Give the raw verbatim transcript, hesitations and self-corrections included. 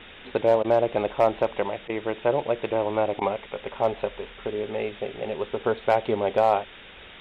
The Dial-O-Matic and the Concept are my favorites. I don't like the Dial-O-Matic much, but the Concept is pretty amazing, and it was the first vacuum I got.